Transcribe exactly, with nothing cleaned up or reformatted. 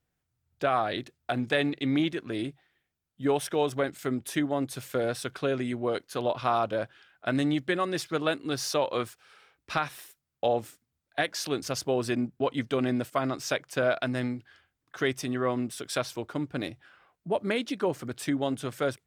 died, and then immediately your scores went from two one to first, so clearly you worked a lot harder. And then you've been on this relentless sort of path of excellence, I suppose, in what you've done in the finance sector and then creating your own successful company. What made you go from a two one to a first?